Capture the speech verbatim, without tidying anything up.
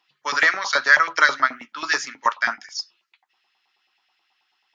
podremos hallar otras magnitudes importantes.